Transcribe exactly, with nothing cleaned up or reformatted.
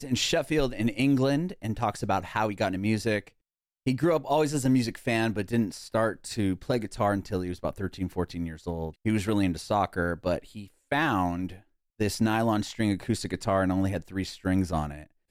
in Sheffield in England and talks about how he got into music. He grew up always as a music fan, but didn't start to play guitar until he was about thirteen, fourteen years old. He was really into soccer, but he found this nylon string acoustic guitar and only had three strings on it.